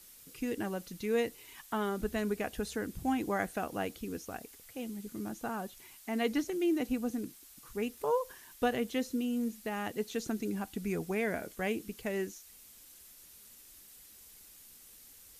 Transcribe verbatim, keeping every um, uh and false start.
cute and I love to do it. Uh, but then we got to a certain point where I felt like he was like, okay, I'm ready for a massage. And it doesn't mean that he wasn't grateful, but it just means that it's just something you have to be aware of, right? Because